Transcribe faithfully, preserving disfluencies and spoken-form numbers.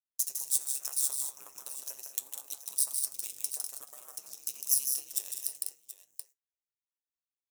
Se funzionalità sono la modalità lettura, il pulsante dimentica, la barra degli indirizzi intelligente.